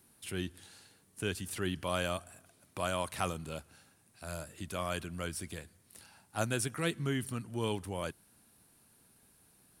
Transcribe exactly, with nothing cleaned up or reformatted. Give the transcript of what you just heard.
thirty-three by our, by our calendar. Uh, he died and rose again. And there's a great movement worldwide